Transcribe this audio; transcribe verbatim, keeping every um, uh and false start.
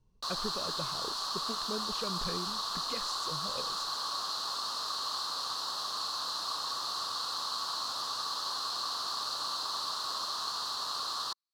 I provide the house, the footmen, the champagne, the guests are hers.